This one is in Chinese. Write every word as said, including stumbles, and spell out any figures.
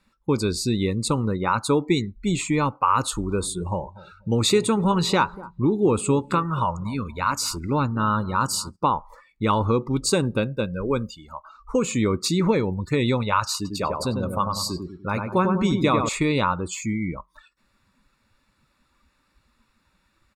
或者是严重的牙周病必须要拔除的时候，某些状况下，如果说刚好你有牙齿乱啊、牙齿暴、咬合不正等等的问题，或许有机会我们可以用牙齿矫正的方式来关闭掉缺牙的区域。